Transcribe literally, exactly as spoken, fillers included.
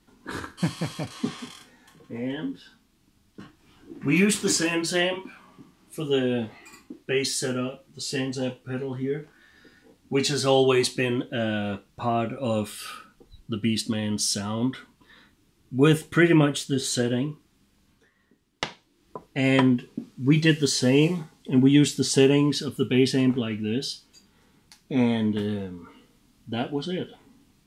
And we used the SansAmp for the bass setup, the SansAmp pedal here, which has always been a part of the Beastman's sound with pretty much this setting. And we did the same, and we used the settings of the bass amp like this, and um, that was it.